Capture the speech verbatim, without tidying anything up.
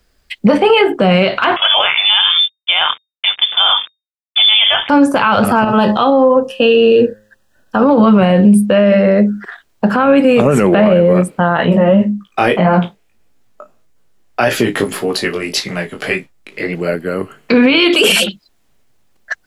The thing is, though, I comes to outside, I'm like, oh, okay, I'm a woman, so I can't really expose that, you know. I yeah. I feel comfortable eating like a pig anywhere I go. Really?